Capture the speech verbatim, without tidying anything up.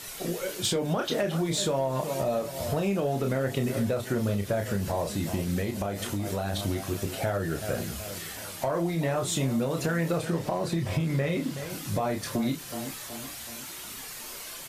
So much as we saw uh, plain old American industrial manufacturing policy being made by tweet last week with the carrier thing, are we now seeing military industrial policy being made by tweet?